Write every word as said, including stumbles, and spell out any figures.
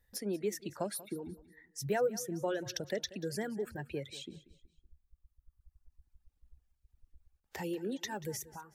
niebieski kostium z białym symbolem szczoteczki do zębów na piersi. Tajemnicza wyspa.